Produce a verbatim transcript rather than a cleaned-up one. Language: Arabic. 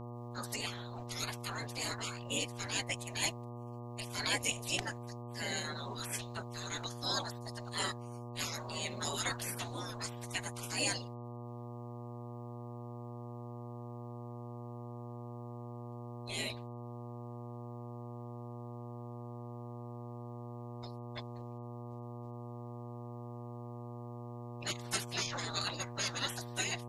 فظيعة، وطلعت عملت فيها بحقيقة فنادق هناك. الفنادق دي ما بتنورش بالكهرباء خالص، بتبقى يعني منورة بالصابون بس كده. تخيل